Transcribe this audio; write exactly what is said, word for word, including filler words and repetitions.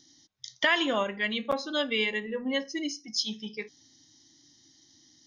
Tali organi possono avere denominazioni specifiche